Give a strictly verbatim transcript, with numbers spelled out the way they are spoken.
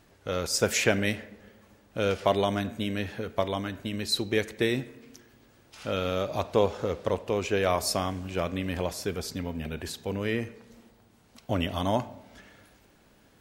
se všemi parlamentními, parlamentními subjekty, a to proto, že já sám žádnými hlasy ve sněmovně nedisponuji, oni ano.